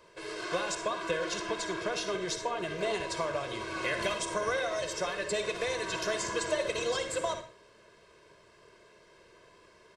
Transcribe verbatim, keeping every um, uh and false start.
Last bump there, it just puts compression on your spine, and man, it's hard on you. Here comes Pereira, is trying to take advantage of Trace's mistake, and he lights him up.